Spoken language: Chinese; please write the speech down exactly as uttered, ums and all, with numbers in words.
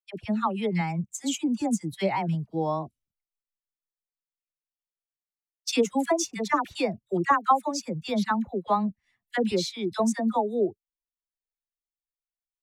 也偏好越南，资讯电子最爱美国。解除分歧的诈骗，五大高风险电商曝光，分别是东森购物、